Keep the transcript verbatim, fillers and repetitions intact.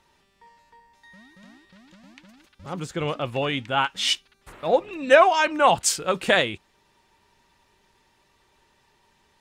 I'm just going to avoid that. Shh. Oh, no, I'm not. Okay.